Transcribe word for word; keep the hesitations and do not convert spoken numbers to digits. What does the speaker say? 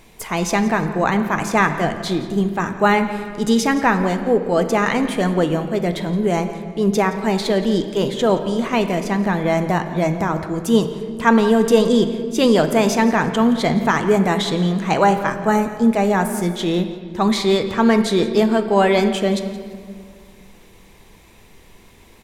裁香港国安法下的指定法官，以及香港维护国家安全委员会的成员，并加快设立给受逼害的香港人的人道途径。他们又建议，现有在香港终审法院的十名海外法官应该要辞职。同时，他们指联合国人权